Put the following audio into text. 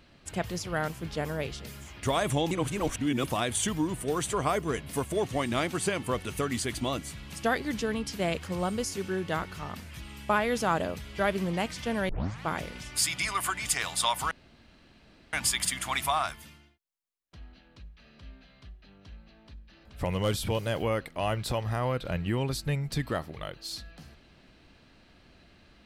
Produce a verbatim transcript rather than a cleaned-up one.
It's kept us around for generations. Drive home, you know, you know, in a five Subaru Forester Hybrid for four point nine percent for up to thirty-six months. Start your journey today at Columbus Subaru dot com. Buyers Auto, driving the next generation of buyers. See dealer for details. Offer six two two five. From the Motorsport Network, I'm Tom Howard, and you're listening to Gravel Notes.